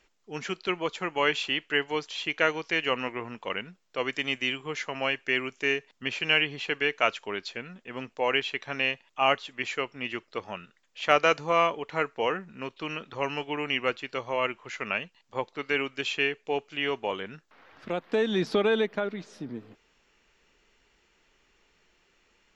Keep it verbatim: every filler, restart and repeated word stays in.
ঊনসত্তর বছর বয়সী প্রেভোস্ট শিকাগোতে জন্মগ্রহণ করেন, তবে তিনি দীর্ঘ সময় পেরুতে মিশনারি হিসেবে কাজ করেছেন এবং পরে সেখানে আর্চবিশপ নিযুক্ত হন। সাদা ধোঁয়া ওঠার পর নতুন ধর্মগুরু নির্বাচিত হওয়ার ঘোষণায় ভক্তদের উদ্দেশ্যে পোপ লিও বলেন, Fratelli, sorelle carissimi,